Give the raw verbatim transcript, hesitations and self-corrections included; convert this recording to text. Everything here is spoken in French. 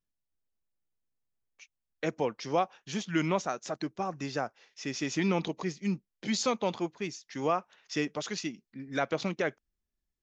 Apple, tu vois, juste le nom, ça, ça te parle déjà. C'est, c'est, c'est une entreprise, une puissante entreprise, tu vois. C'est parce que c'est la personne qui a